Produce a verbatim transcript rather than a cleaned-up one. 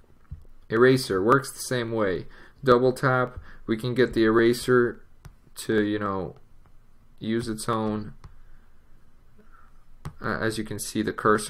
Eraser works the same way. Double tap, we can get the eraser to, you know, use its own, uh, as you can see, the cursor